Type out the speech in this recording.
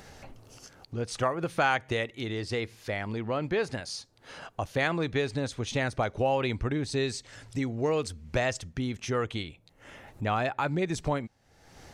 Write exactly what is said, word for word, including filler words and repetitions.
Let's start with the fact that it is a family-run business. A family business which stands by quality and produces the world's best beef jerky. Now, I, I've made this point